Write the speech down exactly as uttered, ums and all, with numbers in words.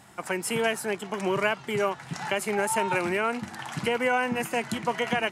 La ofensiva es un equipo muy rápido, casi no hacen reunión. ¿Qué vio en este equipo? ¿Qué características